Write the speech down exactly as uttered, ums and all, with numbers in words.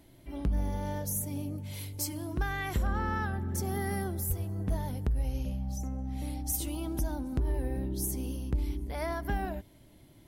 Blessing to my heart to sing thy grace, streams of mercy never